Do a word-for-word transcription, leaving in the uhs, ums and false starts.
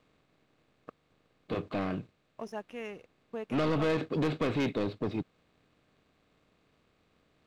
Total. O sea que puede que... No, no fue despuesito, despuesito.